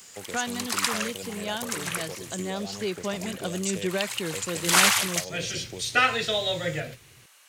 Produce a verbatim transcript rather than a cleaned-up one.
Prime Minister Netanyahu has announced the appointment of a new director for the National... Let's just start this all over again.